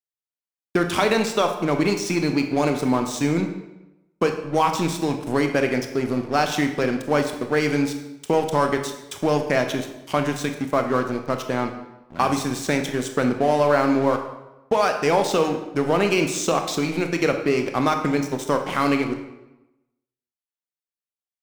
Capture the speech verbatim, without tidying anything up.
Their tight end stuff, you know, we didn't see it in week one. It was a monsoon. But Watson's still a great bet against Cleveland. Last year, he played him twice with the Ravens. twelve targets, twelve catches, one hundred sixty-five yards and a touchdown. Nice. Obviously, the Saints are going to spread the ball around more. But they also, the running game sucks. So even if they get up big, I'm not convinced they'll start pounding it with